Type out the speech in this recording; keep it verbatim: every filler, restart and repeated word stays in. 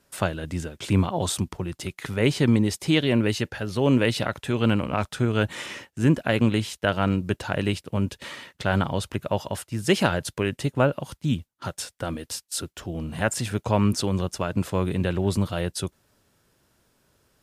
Pfeiler dieser Klimaaußenpolitik. Welche Ministerien, welche Personen, welche Akteurinnen und Akteure sind eigentlich daran beteiligt? Und kleiner Ausblick auch auf die Sicherheitspolitik, weil auch die hat damit zu tun. Herzlich willkommen zu unserer zweiten Folge in der losen Reihe zur